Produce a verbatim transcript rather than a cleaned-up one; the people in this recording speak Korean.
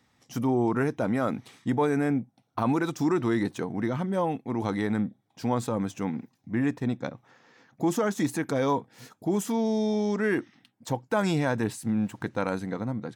주도를 했다면 이번에는 아무래도 둘을 둬야겠죠. 우리가 한 명으로 가기에는 중원 싸움에서 좀 밀릴 테니까요. 고수할 수 있을까요? 고수를 적당히 해야 됐으면 좋겠다라는 생각은 합니다.